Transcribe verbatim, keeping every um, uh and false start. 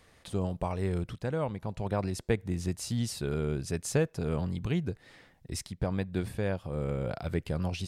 en parlait euh, tout à l'heure, mais quand on regarde les specs des Z six, euh, Z sept euh, en hybride, et ce qu'ils permettent de faire euh, avec un enregistrement